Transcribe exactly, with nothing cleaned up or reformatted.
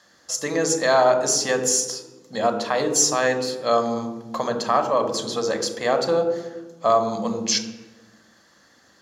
Das Ding ist, er ist jetzt ja, Teilzeit ähm, Kommentator bzw. Experte ähm, und